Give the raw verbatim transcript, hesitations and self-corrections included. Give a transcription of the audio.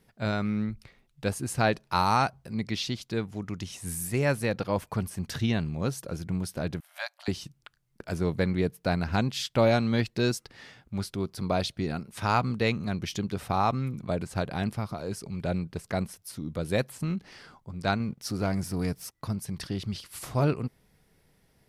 Ähm, das ist halt A, eine Geschichte, wo du dich sehr, sehr drauf konzentrieren musst. Also du musst halt wirklich, also wenn du jetzt deine Hand steuern möchtest, musst du zum Beispiel an Farben denken, an bestimmte Farben, weil das halt einfacher ist, um dann das Ganze zu übersetzen, um dann zu sagen, so jetzt konzentriere ich mich voll und